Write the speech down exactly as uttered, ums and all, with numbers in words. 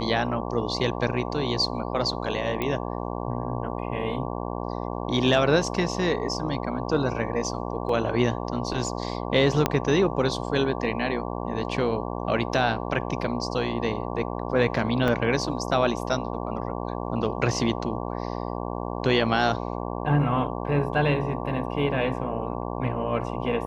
ya no producía el perrito y eso mejora su calidad de vida. Mm, ok. Y la verdad es que ese, ese medicamento les regresa un poco a la vida. Entonces, es lo que te digo, por eso fui al veterinario. De hecho, ahorita prácticamente estoy de, de, de camino de regreso. Me estaba alistando cuando, cuando recibí tu, tu llamada. Ah, no, pues dale, si tenés que ir a eso, mejor si quieres